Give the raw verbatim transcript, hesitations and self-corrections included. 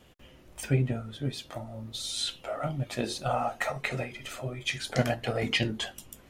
Three dose response parameters are calculated for each experimental agent.